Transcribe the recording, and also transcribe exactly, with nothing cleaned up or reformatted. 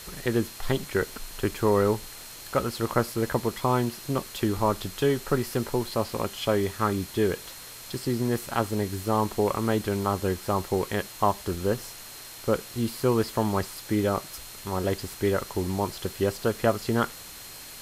It is paint drip tutorial. Got this requested a couple of times, not too hard to do, pretty simple, so I thought I'd show you how you do it. Just using this as an example, I may do another example after this, but you saw this from my speed art, my latest speed art called Monster Fiesta. If you haven't seen that,